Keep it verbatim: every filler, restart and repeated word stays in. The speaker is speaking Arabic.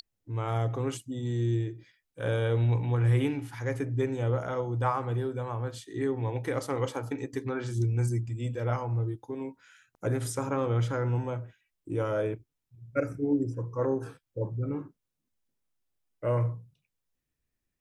ما كانوش بي آه، م- ملهيين في حاجات الدنيا بقى، وده عمل ايه وده ما عملش ايه، وما ممكن اصلا ما يبقاش عارفين ايه التكنولوجيز اللي نزلت الجديده. لا، هم بيكونوا قاعدين في الصحراء، ما بيبقاش عارف ان هم ي- يعرفوا يفكروا في ربنا. اه.